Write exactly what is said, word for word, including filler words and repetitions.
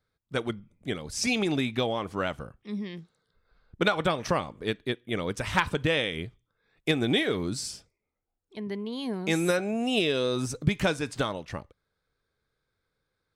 that would, you know, seemingly go on forever. Mm-hmm. But not with Donald Trump. It, it, you know, it's a half a day in the news. In the news. In the news because it's Donald Trump.